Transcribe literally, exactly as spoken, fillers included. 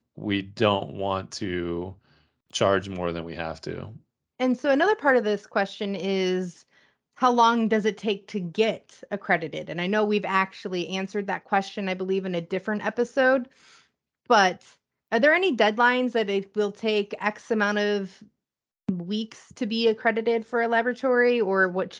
we don't want to charge more than we have to. And so another part of this question is, how long does it take to get accredited? And I know we've actually answered that question, I believe, in a different episode, but are there any deadlines that it will take X amount of weeks to be accredited for a laboratory, or what